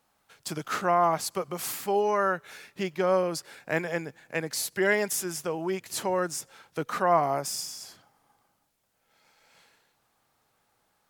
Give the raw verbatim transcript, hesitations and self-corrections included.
to the cross. But before he goes and, and, and experiences the week towards the cross,